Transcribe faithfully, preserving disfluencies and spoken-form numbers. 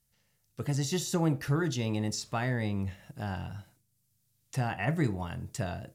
because it's just so encouraging and inspiring uh, to everyone to